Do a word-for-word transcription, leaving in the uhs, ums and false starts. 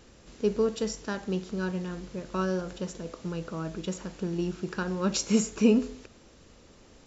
they both just start making out and we're all just like oh my god we just have to leave we can't watch this thing